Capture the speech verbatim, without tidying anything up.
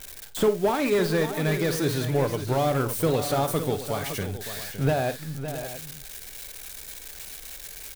So why is it, and I guess this is more of a broader philosophical question, that, that